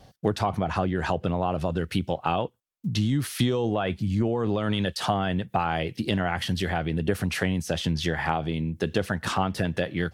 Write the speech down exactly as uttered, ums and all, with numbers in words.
we're talking about how you're helping a lot of other people out. Do you feel like you're learning a ton by the interactions you're having, the different training sessions you're having, the different content that you're